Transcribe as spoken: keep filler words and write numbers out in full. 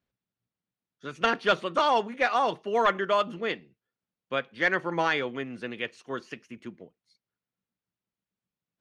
So it's not just, oh, we get, oh, four underdogs win. But Jennifer Maia wins and it gets scored sixty-two points.